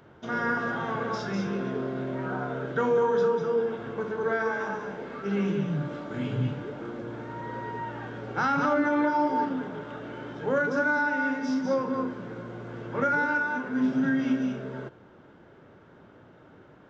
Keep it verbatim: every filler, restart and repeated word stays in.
My scene, doors open with the bride, it ain't free. I know you're lonely, words that I ain't spoken, but I could be free.